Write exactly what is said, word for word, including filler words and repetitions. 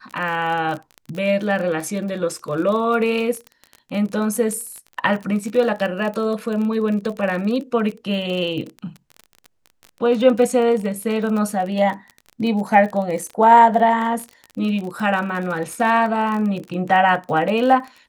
a ver la relación de los colores. Entonces, al principio de la carrera todo fue muy bonito para mí porque pues yo empecé desde cero, no sabía dibujar con escuadras, ni dibujar a mano alzada, ni pintar a acuarela,